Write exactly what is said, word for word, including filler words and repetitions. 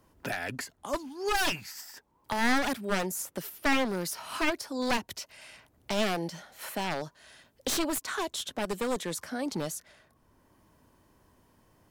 bags of rice. All at once the farmer's heart leapt and fell. She was touched by the villager's kindness,